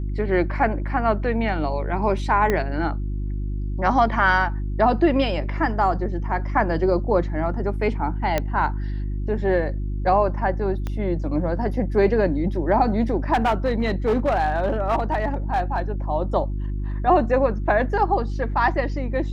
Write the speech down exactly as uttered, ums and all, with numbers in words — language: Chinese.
就是看看到对面楼然后杀人了，然后他然后对面也看到就是他看的这个过程，然后他就非常害怕，就是然后他就去怎么说他去追这个女主，然后女主看到对面追过来了，然后他也很害怕就逃走，然后结果反正最后是发现是一个